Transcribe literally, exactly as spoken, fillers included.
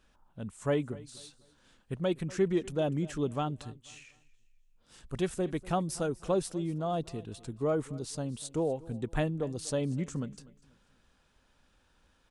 and fragrance. It may contribute to their mutual advantage. But if they become so closely united as to grow from the same stalk and depend on the same nutriment,